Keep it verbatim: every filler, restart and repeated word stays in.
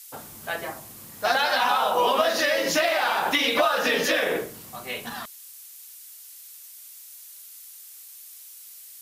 大家好，大家好，我们是谢雅地瓜子是 OK。